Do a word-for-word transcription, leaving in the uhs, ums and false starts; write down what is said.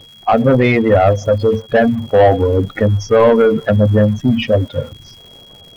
Other areas such as Ten Forward can serve as emergency shelters.